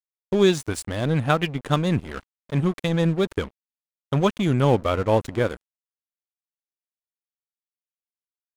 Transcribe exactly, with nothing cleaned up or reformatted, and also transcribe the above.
Who is this man, and how did he come in here, and who came in with him, and what do you know about it altogether?"